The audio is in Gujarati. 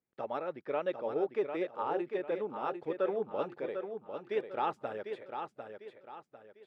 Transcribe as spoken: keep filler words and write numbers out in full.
તમારા દીકરાને કહો કે તે આ રીતે તેનું નાક ખોતરવું બંધ કરે. તે ત્રાસદાયક છે. ત્રાસદાયક છે. ત્રાસદાયક છે.